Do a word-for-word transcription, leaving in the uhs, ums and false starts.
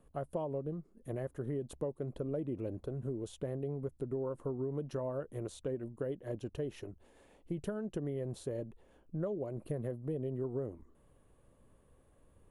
I followed him, and after he had spoken to Lady Linton, who was standing with the door of her room ajar in a state of great agitation, he turned to me and said, "No one can have been in your room."